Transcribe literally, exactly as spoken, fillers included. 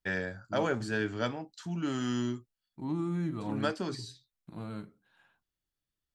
Et- Ah ouais, Donc, vous avez vraiment tout le, oui, oui, oui, bah, tout le on est équipé. matos. Ouais.